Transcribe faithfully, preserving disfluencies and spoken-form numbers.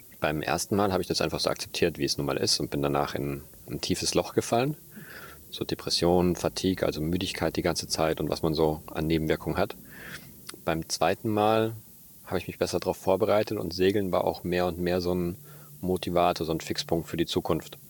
beim ersten Mal habe ich das einfach so akzeptiert, wie es nun mal ist und bin danach in ein tiefes Loch gefallen. So Depression, Fatigue, also Müdigkeit die ganze Zeit und was man so an Nebenwirkungen hat. Beim zweiten Mal habe ich mich besser darauf vorbereitet und Segeln war auch mehr und mehr so ein Motivator, so ein Fixpunkt für die Zukunft.